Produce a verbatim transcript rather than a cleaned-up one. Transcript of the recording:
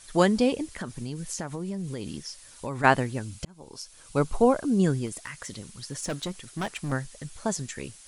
One day in company with several young ladies, or rather young devils, where poor Amelia's accident was the subject of much mirth and pleasantry,